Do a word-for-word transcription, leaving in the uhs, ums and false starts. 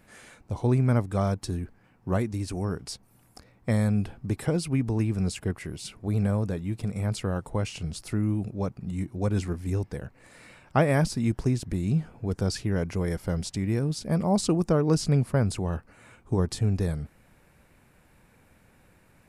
the holy man of God to write these words. And because we believe in the scriptures, we know that you can answer our questions through what you what is revealed there. I ask that you please be with us here at Joy F M Studios, and also with our listening friends who are who are tuned in.